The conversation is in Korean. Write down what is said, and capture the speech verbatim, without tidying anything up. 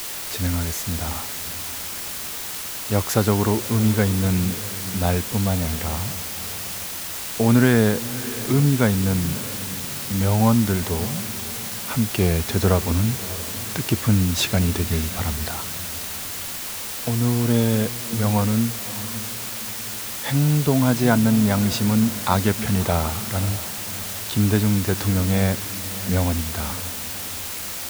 진행하겠습니다. 역사적으로 의미가 있는 날뿐만이 아니라 오늘의 의미가 있는 명언들도 함께 되돌아보는 뜻깊은 시간이 되길 바랍니다. 오늘의 명언은 행동하지 않는 양심은 악의 편이다 라는 김대중 대통령의 명언입니다.